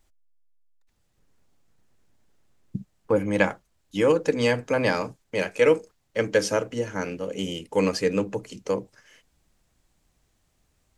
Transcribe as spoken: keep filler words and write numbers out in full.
Pues mira, yo tenía planeado, mira, quiero empezar viajando y conociendo un poquito.